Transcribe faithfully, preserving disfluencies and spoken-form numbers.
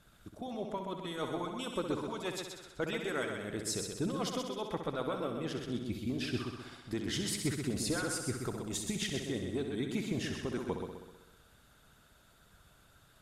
Кому паводле яго не падыходзяць ліберальныя рэцэпты. Ну а што было прапанавана ў межах нейкіх іншых дырыжысцкіх, кенсіянскіх, камуністычных, я не ведаю, якіх іншых падыходаў?